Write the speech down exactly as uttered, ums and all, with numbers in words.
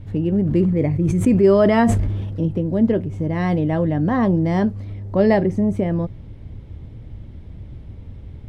seguir desde las diecisiete horas en este encuentro que será en el Aula Magna, con la presencia de